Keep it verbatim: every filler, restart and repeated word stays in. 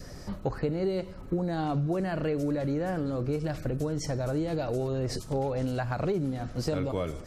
o genere una buena regularidad en lo que es la frecuencia cardíaca o, de, o en las arritmias, ¿no es cierto? Tal cual.